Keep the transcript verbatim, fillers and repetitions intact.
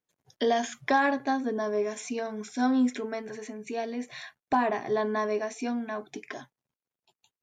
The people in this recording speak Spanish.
Las cartas de navegación son instrumentos esenciales para la navegación náutica.